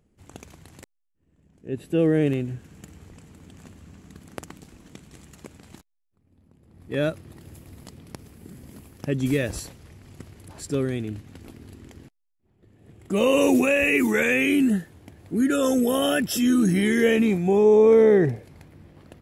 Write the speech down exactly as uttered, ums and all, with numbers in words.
It's still raining. Yep. How'd you guess? Still raining. Go away, rain! We don't want you here anymore!